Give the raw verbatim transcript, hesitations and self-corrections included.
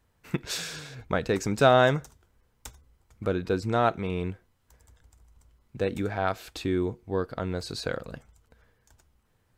Might take some time, but it does not mean that you have to work unnecessarily.